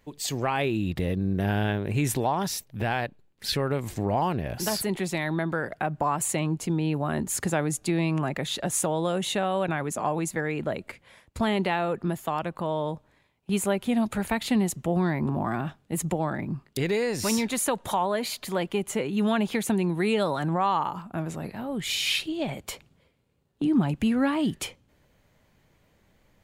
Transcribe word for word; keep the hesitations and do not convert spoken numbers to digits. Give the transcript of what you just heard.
right, and uh, he's lost that sort of rawness. That's interesting. I remember a boss saying to me once, because I was doing like a, sh- a solo show, and I was always very like planned out, methodical. He's like, you know, perfection is boring, Maura. It's boring. It is. When you're just so polished, like it's a, you want to hear something real and raw. I was like, oh shit, you might be right.